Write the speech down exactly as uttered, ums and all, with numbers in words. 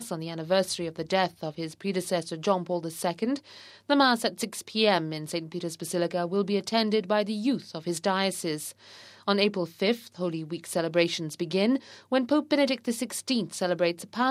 On the anniversary of the death of his predecessor John Paul the Second, the Mass at six p.m. in Saint Peter's Basilica will be attended by the youth of his diocese. On April fifth, Holy Week celebrations begin when Pope Benedict the Sixteenth celebrates a